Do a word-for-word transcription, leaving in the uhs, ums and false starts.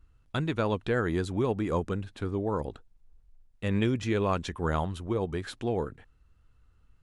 Undeveloped areas will be opened to the world, and new geologic realms will be explored.